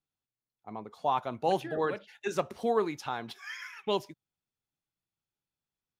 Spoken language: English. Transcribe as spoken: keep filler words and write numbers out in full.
I'm on the clock on both your, boards. What? This is a poorly timed multi.